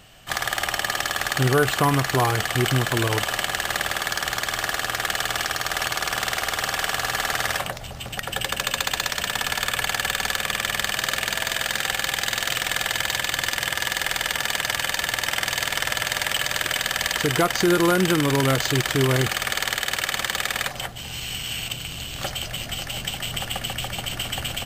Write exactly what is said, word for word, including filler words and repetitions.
Reversed on the fly, even with a load. It's a gutsy little engine, little S E two A.